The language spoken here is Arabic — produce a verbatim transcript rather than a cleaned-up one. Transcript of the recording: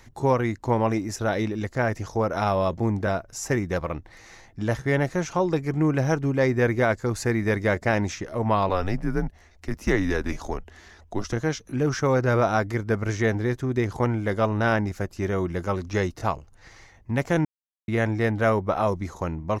کۆڕی کۆمەڵی ئیسرائیل لە کاتی خۆر ئاوابووندا سەری دەبڕن. لە خوێنەکەش هەڵدەگرن و لە هەردوو لای دەرگاکە و سەری دەرگاکانیشی ئەو ماڵانەی دەدەن کە تیایدا دەیخۆن. گۆشتەکەش لەو شەوەدا بە ئاگر دەبرژێنرێت و دەیخۆن لەگەڵ نانی فەتیرە و لەگەڵ جای تاڵ. نەکەن یان لێنرا و بە ئاو بیخۆن، بەڵ